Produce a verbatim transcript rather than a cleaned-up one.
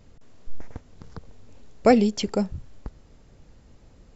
политика